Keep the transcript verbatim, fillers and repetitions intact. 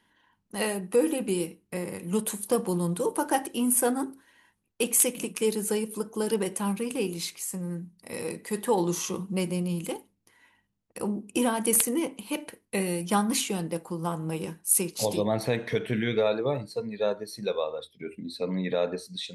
E, böyle bir e, lütufta bulunduğu, fakat insanın eksiklikleri, zayıflıkları ve Tanrı ile ilişkisinin e, kötü oluşu nedeniyle e, iradesini hep e, yanlış yönde kullanmayı O seçti. zaman sen kötülüğü galiba insanın iradesiyle bağdaştırıyorsun. İnsanın iradesi dışında